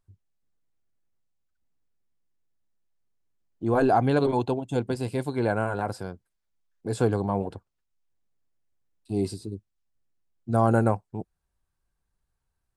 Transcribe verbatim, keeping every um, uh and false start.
Igual, a mí lo que me gustó mucho del P S G fue que le ganaron al Arsenal. Eso es lo que más me gustó. Sí, sí, sí. No, no, no.